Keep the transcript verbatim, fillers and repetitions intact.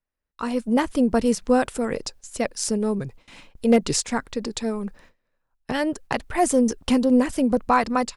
"I have nothing but his word for it," said Sir Norman, in a distracted tone, "and at present can do nothing but bide my